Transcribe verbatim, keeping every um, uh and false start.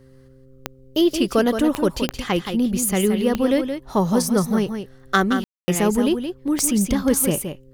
এই ঠিকনাটোৰ সঠিক ঠাইখিনি বিচাৰি উলিয়াবলৈ সহজ নহয়। আমি হেৰাই যাওঁ বুলি মোৰ চিন্তা হৈছে।